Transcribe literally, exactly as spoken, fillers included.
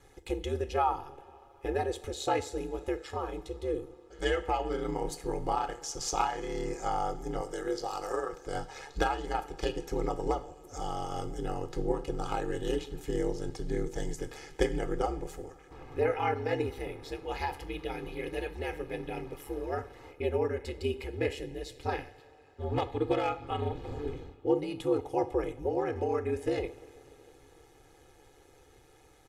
can do the job. And that is precisely what they're trying to do. They're probably the most robotic society, uh, you know, there is on Earth. Uh, now you have to take it to another level, uh, you know, to work in the high radiation fields and to do things that they've never done before. There are many things that will have to be done here that have never been done before in order to decommission this plant. We'll need to incorporate more and more new things.